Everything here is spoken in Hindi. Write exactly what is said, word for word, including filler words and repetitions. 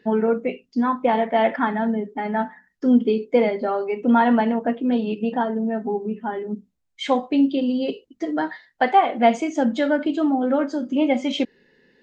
मॉल रोड पे इतना प्यारा प्यारा खाना मिलता है ना, तुम देखते रह जाओगे, तुम्हारा मन होगा कि मैं ये भी खा लूं, मैं वो भी खा लूं। शॉपिंग के लिए इतना, पता है वैसे सब जगह की जो मॉल रोड्स होती है जैसे